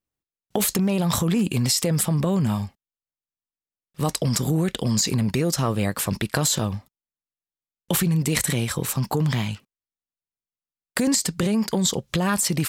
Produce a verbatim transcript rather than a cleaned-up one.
Of de melancholie in de stem van Bono? Wat ontroert ons in een beeldhouwwerk van Picasso? Of in een dichtregel van Komrij? Kunst brengt ons op plaatsen die